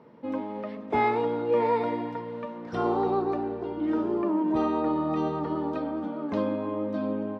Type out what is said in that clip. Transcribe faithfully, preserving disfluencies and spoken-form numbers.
但愿同入梦。